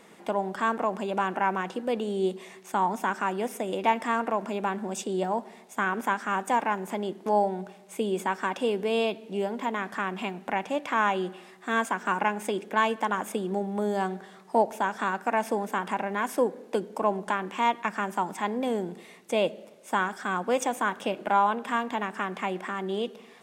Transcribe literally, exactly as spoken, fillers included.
ตรงข้ามโรงพยาบาลรามาธิบดีสองสาขายศเสด้านข้างโรงพยาบาลหัวเฉียวสามสาขาจรัญสนิทวงศ์สี่สาขาเทเวศเยื้องธนาคารแห่งประเทศไทยห้าสาขารังสิตใกล้ตลาดสี่มุมเมืองหกสาขากระทรวงสาธารณสุขตึกกรมการแพทย์อาคารสองชั้นหนึ่ง เจ็ดสาขาเวชศาสตร์เขตร้อนข้างธนาคารไทยพาณิชย์